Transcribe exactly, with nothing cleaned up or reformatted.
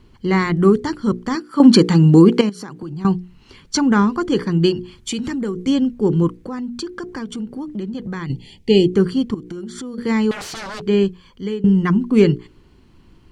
là đối tác hợp tác không trở thành mối đe dọa của nhau. Trong đó có thể khẳng định chuyến thăm đầu tiên của một quan chức cấp cao Trung Quốc đến Nhật Bản kể từ khi Thủ tướng Suga Yoshihide lên nắm quyền